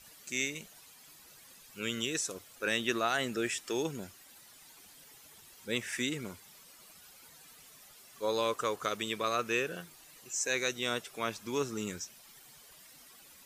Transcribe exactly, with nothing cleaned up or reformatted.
que no início, ó, prende lá em dois turnos, bem firme. Coloca o cabinho de baladeira e segue adiante com as duas linhas.